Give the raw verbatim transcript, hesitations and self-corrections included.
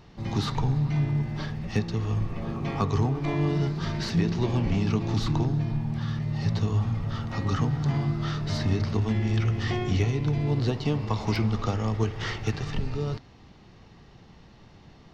Куском этого огромного светлого мира, куском этого огромного светлого мира. Я иду вот за тем, похожим на корабль. Это фрегат.